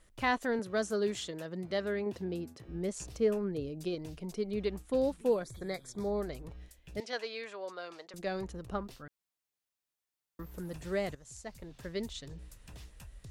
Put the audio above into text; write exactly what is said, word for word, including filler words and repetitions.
Catherine's resolution of endeavoring to meet Miss Tilney again continued in full force the next morning, until the usual moment of going to the pump room from the dread of a second prevention.